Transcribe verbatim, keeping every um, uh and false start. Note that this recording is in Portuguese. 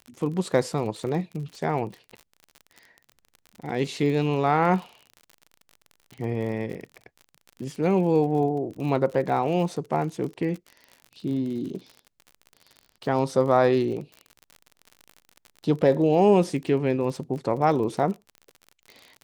foram buscar essa onça, né? Não sei aonde. Aí chegando lá, é, disse, não, vou, vou, vou mandar pegar a onça, pá, não sei o quê. Que, que a onça vai. Que eu pego onça e que eu vendo onça por tal valor, sabe?